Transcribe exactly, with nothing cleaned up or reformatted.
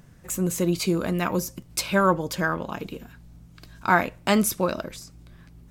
Sex and the City two, and that was a terrible, terrible idea. All right, and spoilers.